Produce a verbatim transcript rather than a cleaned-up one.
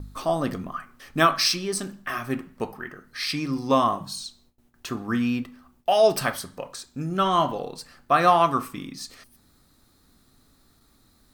colleague of mine. Now, she is an avid book reader. She loves to read all types of books, novels, biographies.